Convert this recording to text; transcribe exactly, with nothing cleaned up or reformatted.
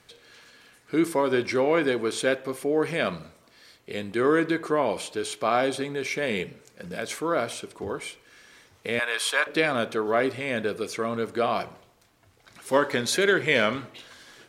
who for the joy that was set before him endured the cross, despising the shame, and that's for us, of course, and is set down at the right hand of the throne of God. For consider him